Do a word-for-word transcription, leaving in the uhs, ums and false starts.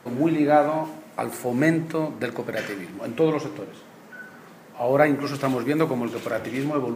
Muy ligado al fomento del cooperativismo en todos los sectores. Ahora incluso estamos viendo cómo el cooperativismo evoluciona.